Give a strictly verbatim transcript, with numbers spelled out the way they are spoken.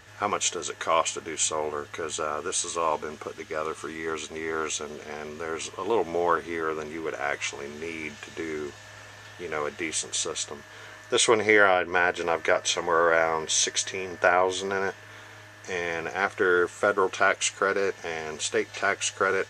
how much does it cost to do solar, because uh, this has all been put together for years and years, and, and there's a little more here than you would actually need to do, you know, a decent system. This one here, I imagine I've got somewhere around sixteen thousand in it, and after federal tax credit and state tax credit,